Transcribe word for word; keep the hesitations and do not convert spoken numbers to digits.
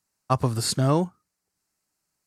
top of the snow.